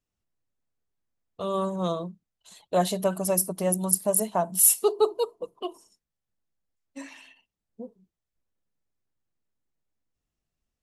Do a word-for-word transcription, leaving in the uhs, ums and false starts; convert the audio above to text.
Aham. Eu acho então que eu só escutei as músicas erradas.